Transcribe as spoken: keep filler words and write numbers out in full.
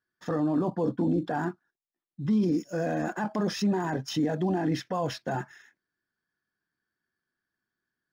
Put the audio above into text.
offrono l'opportunità di eh, approssimarci ad una risposta